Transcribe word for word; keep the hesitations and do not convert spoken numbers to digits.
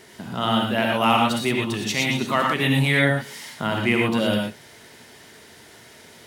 uh, that allowed us to be able to change the carpet in here, uh, to be able to